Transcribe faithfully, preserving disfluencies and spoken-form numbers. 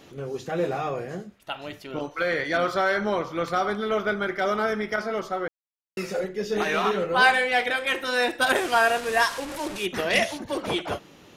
Me gusta el helado, ¿eh? Está muy chulo. Hombre, ya lo sabemos. Lo saben los del Mercadona de mi casa, lo saben. ¿Y saben qué es el vídeo, no? Madre mía, creo que esto se está desmadrando ya un poquito, ¿eh? Un poquito.